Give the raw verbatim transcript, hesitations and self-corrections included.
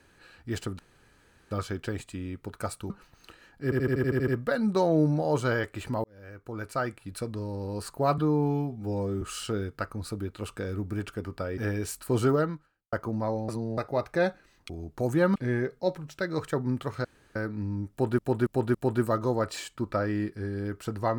jeszcze w dalszej części podcastu będą może jakieś małe polecajki co do składu, bo już taką sobie troszkę rubryczkę tutaj stworzyłem, taką małą zakładkę, powiem. Oprócz tego chciałbym trochę pody, pody, pody, podywagować tutaj przed Wami